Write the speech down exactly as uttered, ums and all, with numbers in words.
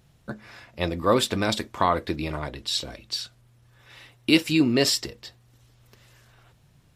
and the gross domestic product of the United States. If you missed it,